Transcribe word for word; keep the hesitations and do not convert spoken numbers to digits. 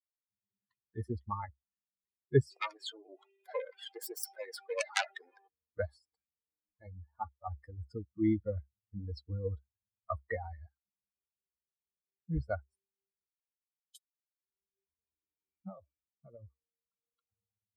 This is my, this little perch, this is a space where I can rest and have like a little breather in this world of Gaia. Who's that? Oh, hello.